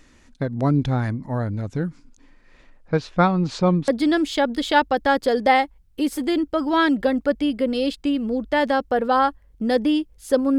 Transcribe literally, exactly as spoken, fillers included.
at one time or another, has found some. अजनम शब्द शा पता चलदा ऐ इस दिन भगवान गणपति गणेश दी मूरतै दा प्रवाह नदी समुंदर